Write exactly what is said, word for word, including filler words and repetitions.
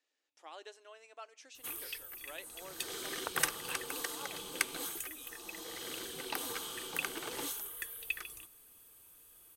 probably doesn't know anything about nutrition either, right? Or there's something that I have a problem with.